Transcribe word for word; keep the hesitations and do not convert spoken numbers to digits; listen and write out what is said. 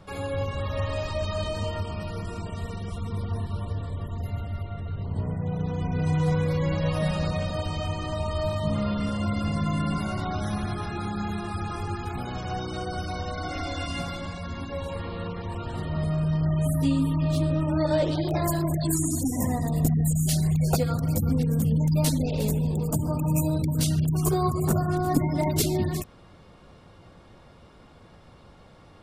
Xin Chúa ý ơn trời cho người cha mẹ của con, con ơn là như